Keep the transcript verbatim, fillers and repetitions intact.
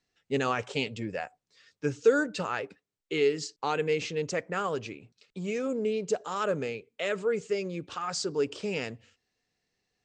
You know, I can't do that. The third type is automation and technology. You need to automate everything you possibly can.